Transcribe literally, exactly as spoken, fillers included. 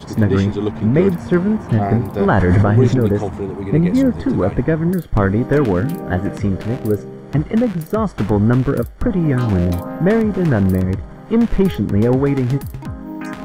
maidservants had been flattered by his notice, and here too at the governor's party there were, as it seemed to Nicholas, an inexhaustible number of pretty young women, married and unmarried, impatiently awaiting his